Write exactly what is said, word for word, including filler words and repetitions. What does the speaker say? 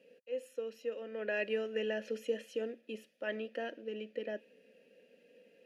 Es socio honorario de la Asociación Hispánica de Literatura.